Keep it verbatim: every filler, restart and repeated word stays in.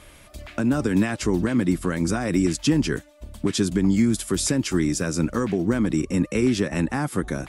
Another natural remedy for anxiety is ginger, which has been used for centuries as an herbal remedy in Asia and Africa